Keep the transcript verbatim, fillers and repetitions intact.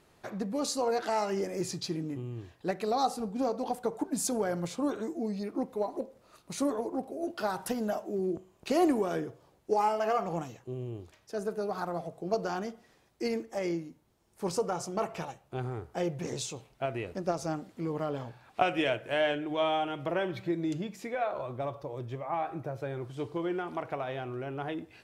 deposit laga qaadayo in aysan jirinin laakiin laba sano gudaha haduu qofka ku dhisan waayo mashruuci uu yiri dhulka waan mashruucu dhulka uu qaatayna uu keeni waayo waa laga noqonaya sidaas darteed waxaan rabaa xukuumaddaani in ay fursadaas mar kale ay bixiso intaasaan ilo waraaleeyo aad iyo aad waana barnaamijkeennii higsiga galabta oo jibca intaas ayaanu ku soo koobaynaa mar kale ayaanu leenahay